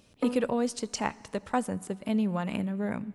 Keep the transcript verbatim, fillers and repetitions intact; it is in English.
He could always detect the presence of anyone in a room.